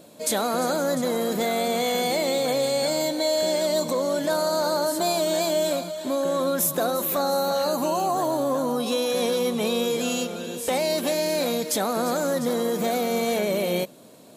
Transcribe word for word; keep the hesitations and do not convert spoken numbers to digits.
जान है मैं गुलामे मुस्तफा हूँ, ये मेरी पहचान है।